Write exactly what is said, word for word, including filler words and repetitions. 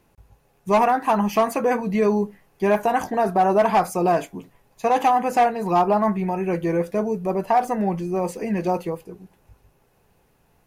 ظاهراً تنها شانس بهبودی او گرفتن خون از برادر هفت ساله‌اش بود، چرا که آن پسر نیز قبلا آن بیماری را گرفته بود و به طرز معجزه‌آسایی نجات یافته بود.